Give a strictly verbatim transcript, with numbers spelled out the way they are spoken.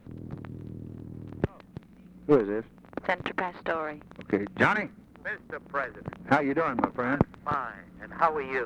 Who is this? Senator Pastore. Okay, Johnny. Mister President. How you doing, my friend? Fine. And how are you?